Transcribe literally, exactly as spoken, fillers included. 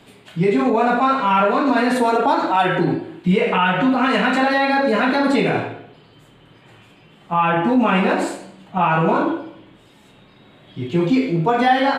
ये जो one upon R one minus one upon R to, तो ये आर टू कहाँ यहाँ चला जाएगा, तो यहाँ क्या बचेगा are to minus are one, ये क्योंकि ऊपर जाएगा